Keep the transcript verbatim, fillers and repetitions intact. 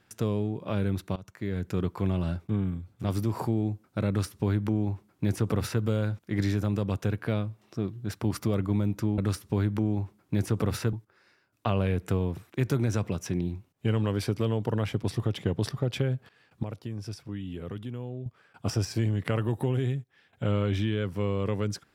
cestou a jedem zpátky a je to dokonalé. Hmm. Na vzduchu, radost pohybu, něco pro sebe, i když je tam ta baterka, to je spoustu argumentů, radost pohybu, něco pro sebe, ale je to, je to k nezaplacení. Jenom na vysvětlenou pro naše posluchačky a posluchače, Martin se svojí rodinou a se svými kargokoly žije v Rovensku